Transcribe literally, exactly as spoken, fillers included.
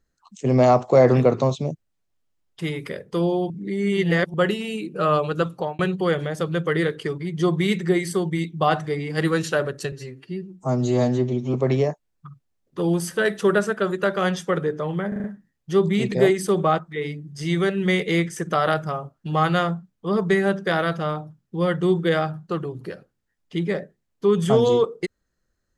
फिर मैं आपको ऐड ऑन करता हूँ उसमें। ठीक है, तो भी लेफ्ट बड़ी अ, मतलब कॉमन पोएम है, सबने पढ़ी रखी होगी, जो बीत गई सो बी, बात गई, हरिवंश राय बच्चन जी की। हाँ जी हाँ जी, बिल्कुल बढ़िया। तो उसका एक छोटा सा कविता का अंश पढ़ देता हूं मैं। जो बीत ठीक है। गई सो बात गई, जीवन में एक सितारा था, माना वह बेहद प्यारा था, वह डूब गया तो डूब गया। ठीक है। तो जो हाँ जी।